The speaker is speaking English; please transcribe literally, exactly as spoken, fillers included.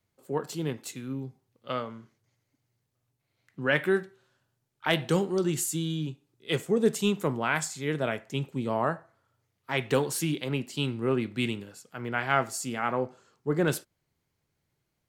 fourteen and two um, record, I don't really see, if we're the team from last year that I think we are, I don't see any team really beating us. I mean, I have Seattle. We're going to